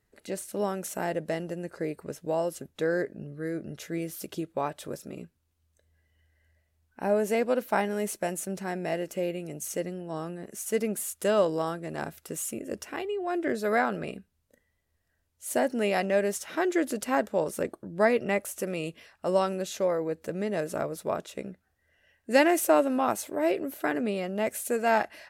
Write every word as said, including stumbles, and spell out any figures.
Just alongside a bend in the creek with walls of dirt and root and trees to keep watch with me. I was able to finally spend some time meditating and sitting long, sitting still long enough to see the tiny wonders around me. Suddenly, I noticed hundreds of tadpoles, like right next to me along the shore with the minnows I was watching. Then I saw the moss right in front of me, and next to that,